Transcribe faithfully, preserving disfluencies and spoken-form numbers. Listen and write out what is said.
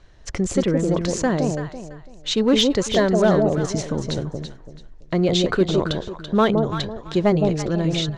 considering what to say. She wished to stand well with Missus Thornton, and yet she could not, might not, give any explanation.